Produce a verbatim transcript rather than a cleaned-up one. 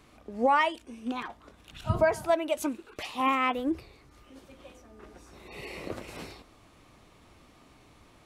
right now. Oh, First, let me get some padding.